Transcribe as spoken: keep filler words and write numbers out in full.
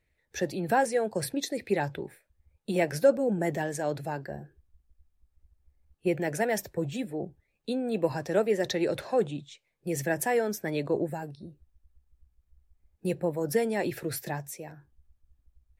przed inwazją kosmicznych piratów i jak zdobył medal za odwagę. Jednak zamiast podziwu inni bohaterowie zaczęli odchodzić, nie zwracając na niego uwagi. Niepowodzenia i frustracja.